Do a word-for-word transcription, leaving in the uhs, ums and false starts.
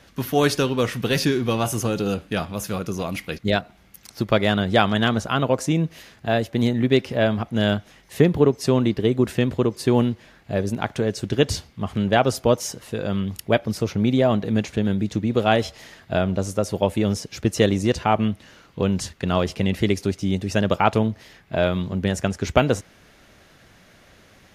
bevor ich darüber spreche, über was es heute, ja, was wir heute so ansprechen. Ja, super gerne. Ja, mein Name ist Arne Roxin. Ich bin hier in Lübeck, habe eine Filmproduktion, die Drehgut Filmproduktion. Wir sind aktuell zu dritt, machen Werbespots für ähm, Web- und Social Media und Imagefilm im B zwei B-Bereich. Ähm, das ist das, worauf wir uns spezialisiert haben. Und genau, ich kenne den Felix durch die durch seine Beratung ähm, und bin jetzt ganz gespannt. Das